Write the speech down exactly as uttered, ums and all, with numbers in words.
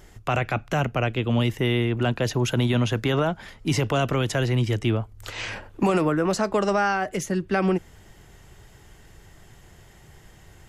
para captar, para que, como dice Blanca, ese gusanillo no se pierda y se pueda aprovechar esa iniciativa. Bueno, volvemos a Córdoba, es el plan municipal